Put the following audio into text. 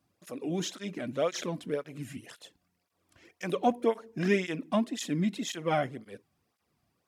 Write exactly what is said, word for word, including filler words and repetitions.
van Oostenrijk en Duitsland werden gevierd. In de optocht reed een antisemitische wagen met